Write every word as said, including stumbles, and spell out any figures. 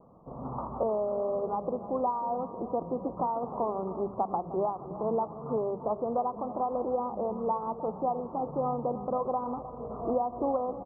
eh, matriculados y certificados con discapacidad. Entonces, lo que está haciendo la Contraloría es la socialización del programa y a su vez